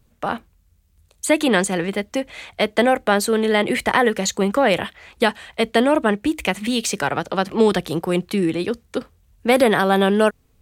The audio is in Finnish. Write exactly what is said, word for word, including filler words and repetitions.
norppaa. Sekin on selvitetty, että norppa on suunnilleen yhtä älykäs kuin koira ja että norpan pitkät viiksikarvat ovat muutakin kuin tyylijuttu. Veden alla on norppa